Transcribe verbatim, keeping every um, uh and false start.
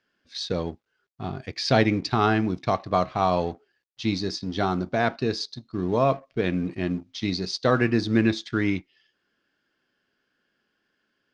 So uh, exciting time. We've talked about how Jesus and John the Baptist grew up, and, and Jesus started his ministry.